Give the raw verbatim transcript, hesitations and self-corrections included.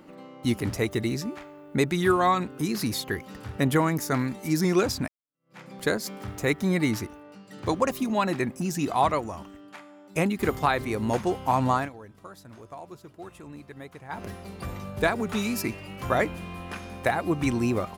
You can take it easy. Maybe you're on Easy Street, enjoying some easy listening. Just taking it easy. But what if you wanted an easy auto loan? And you could apply via mobile, online, or in person with all the support you'll need to make it happen. That would be easy, right? That would be Levo.